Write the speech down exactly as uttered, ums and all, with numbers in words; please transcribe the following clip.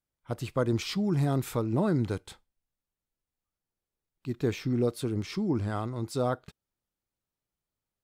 Hat dich bei dem Schulherrn verleumdet. Geht der Schüler zu dem Schulherrn und sagt: